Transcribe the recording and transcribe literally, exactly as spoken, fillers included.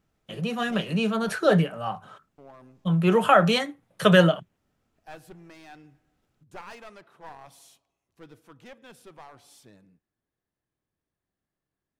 每个地方有每个地方的特点了。嗯，比如哈尔滨特别冷。